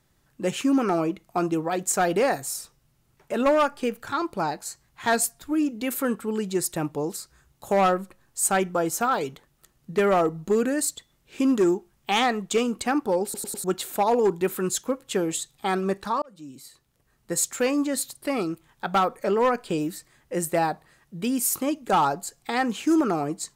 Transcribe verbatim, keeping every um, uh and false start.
The humanoid on the right side is. Ellora Cave Complex has three different religious temples carved side by side. There are Buddhist, Hindu, and Jain temples which follow different scriptures and mythologies. The strangest thing about Ellora Caves is that these snake gods and humanoids